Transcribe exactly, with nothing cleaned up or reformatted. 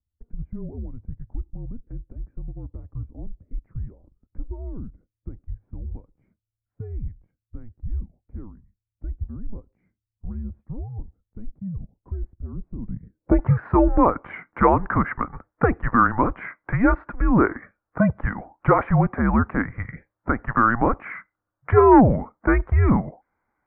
To the show, I want to take a quick moment and thank some of our backers on Patreon. Kazard, thank you so much. Sage, thank you. Carrie, thank you very much. Rhea Strong, thank you. Chris Parasoti, thank you so much. John Cushman, thank you very much. T S Taville, thank you. Joshua Taylor Cahey, thank you very much. Joe, thank you.